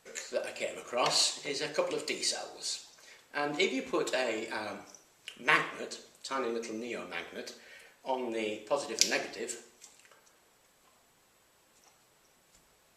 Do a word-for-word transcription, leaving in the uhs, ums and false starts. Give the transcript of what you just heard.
that I came across is a couple of D-cells. And if you put a um, magnet, tiny little neomagnet, on the positive and negative,